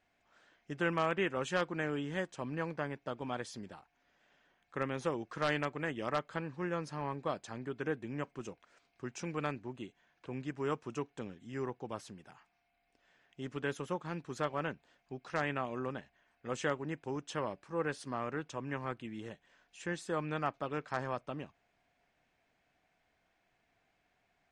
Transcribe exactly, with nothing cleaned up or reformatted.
이들 마을이 러시아군에 의해 점령당했다고 말했습니다. 그러면서 우크라이나군의 열악한 훈련 상황과 장교들의 능력 부족, 불충분한 무기, 동기부여 부족 등을 이유로 꼽았습니다. 이 부대 소속 한 부사관은 우크라이나 언론에 러시아군이 보우차와 프로레스 마을을 점령하기 위해 쉴 새 없는 압박을 가해왔다며